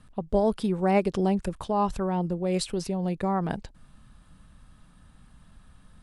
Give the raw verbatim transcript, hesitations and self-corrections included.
A bulky, ragged length of cloth around the waist was the only garment.